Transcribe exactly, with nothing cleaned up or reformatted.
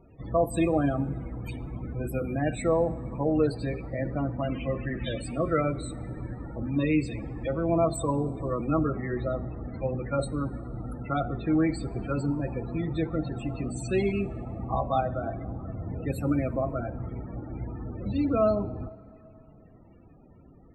It's called Cedalam. It is a natural, holistic, anti-inflammatory for your pets. No drugs. Amazing. Everyone I've sold for a number of years, I've told the customer, try it for two weeks. If it doesn't make a huge difference that you can see, I'll buy it back. Guess how many I bought back? Zero.